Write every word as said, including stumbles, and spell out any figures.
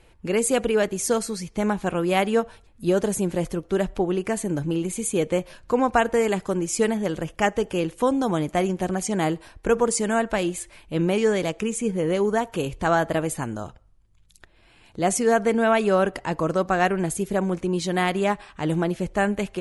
Grecia privatizó su sistema ferroviario y otras infraestructuras públicas en dos mil diecisiete como parte de las condiciones del rescate que el Fondo Monetario Internacional proporcionó al país en medio de la crisis de deuda que estaba atravesando. La ciudad de Nueva York acordó pagar una cifra multimillonaria a los manifestantes que